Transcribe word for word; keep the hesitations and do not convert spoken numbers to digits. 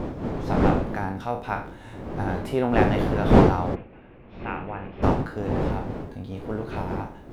สำหรับการเข้าพักที่โรงแรมในเครือของเราสามวันสองคืนนะครับอย่างนี้คุณลูกค้า